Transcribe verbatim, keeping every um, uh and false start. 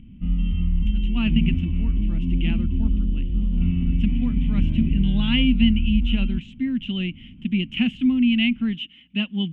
That's why I think it's important for us to gather corporately. It's important for us to enliven each other spiritually, to be a testimony and anchorage that will